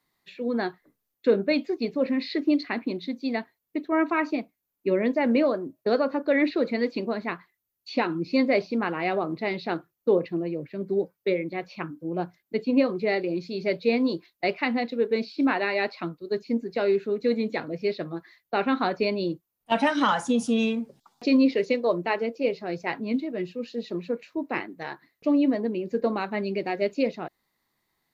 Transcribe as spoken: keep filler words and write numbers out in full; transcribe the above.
书呢，准备自己做成视听产品之际呢，就突然发现有人在没有得到他个人授权的情况下，抢先在喜马拉雅网站上做成了有声读，被人家抢读了。那今天我们就来联系一下 Jenny， 来看看这本喜马拉雅抢读的亲子教育书究竟讲了些什么。早上好 Jenny。 早上好欣欣。 Jenny 首先给我们大家介绍一下您这本书是什么时候出版的，中英文的名字都麻烦您给大家介绍。